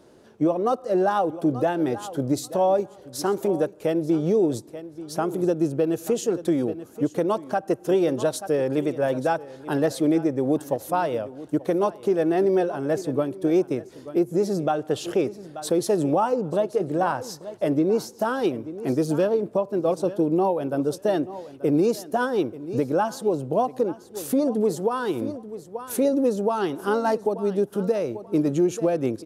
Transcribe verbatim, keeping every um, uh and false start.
You are not allowed to damage, to destroy something that can be used, something that is beneficial to you. You cannot cut a tree and just uh, leave it like that unless you needed the wood for fire. You cannot kill an animal unless you're going to eat it. it this is Bal Tashchit. So he says, why break a glass? And in his time, and this is very important also to know and understand, in his time, the glass was broken, filled with wine, filled with wine, unlike what we do today in the Jewish weddings.